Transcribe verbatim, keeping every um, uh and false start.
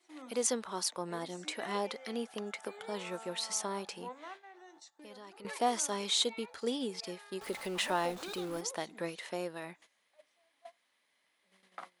It is impossible, madam, to add anything to the pleasure of your society. Yet I confess I should be pleased if you could contrive to do us that great favor.